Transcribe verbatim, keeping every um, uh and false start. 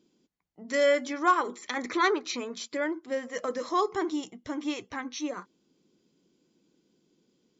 the droughts and climate change turned the, the, the whole Pangaea.